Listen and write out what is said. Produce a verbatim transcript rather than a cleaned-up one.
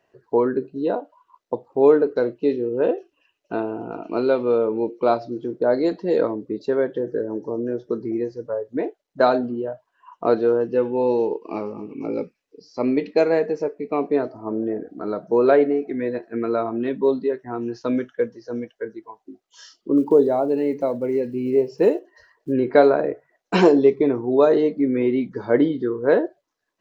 Fold किया और fold करके जो है अ, मतलब वो क्लास में चूंकि आगे थे और हम पीछे बैठे थे, हमको हमने उसको धीरे से बैग में डाल दिया। और जो है जब वो अ, मतलब सबमिट कर रहे थे सबकी कॉपियां, तो हमने मतलब बोला ही नहीं कि मेरे मतलब हमने बोल दिया कि हमने सबमिट कर दी, सबमिट कर दी कॉपी। उनको याद नहीं था, बढ़िया धीरे से निकल आए। लेकिन हुआ ये कि मेरी घड़ी जो है